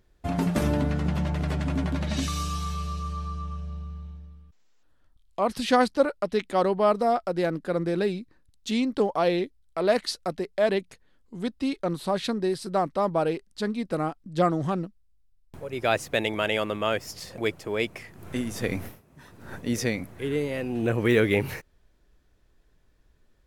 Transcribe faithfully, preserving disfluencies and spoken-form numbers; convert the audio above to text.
ਅਰਥਸ਼ਾਸਤਰ ਅਤੇ ਕਾਰੋਬਾਰ ਦਾ ਅਧਿਐਨ ਕਰਨ ਦੇ ਲਈ ਚੀਨ ਤੋਂ ਆਏ ਅਲੈਕਸ ਅਤੇ ਐਰਿਕ ਵਿੱਤੀ ਅਨੁਸ਼ਾਸਨ ਦੇ ਸਿਧਾਂਤਾਂ ਬਾਰੇ ਚੰਗੀ ਤਰ੍ਹਾਂ ਜਾਣੂ ਹਨ। What are you guys spending money on the most week to week? Eating. Eating. Eating and a video game.